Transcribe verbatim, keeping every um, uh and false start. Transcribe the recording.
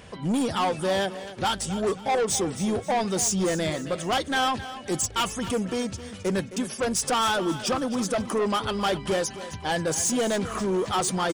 me out there that you will also view on the C N N. But right now, it's African Beat in a different style with Johnny Wisdom Kuruma and my guest and the C N N crew as my